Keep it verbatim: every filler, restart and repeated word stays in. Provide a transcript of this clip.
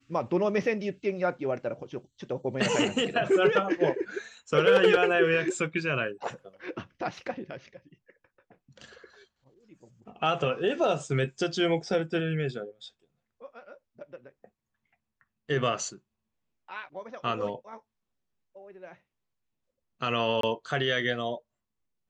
まあ、どの目線で言ってんやって言われたら、ちょ、ちょっとごめんなさいなんですけど。いや、それはもう、それは言わないお約束じゃないですか。確かに、確かに。あと、エバースめっちゃ注目されてるイメージありましたけど、ね。だだだエバース。あ、ごめんなさい。あの、覚えてない。あの、刈り上げの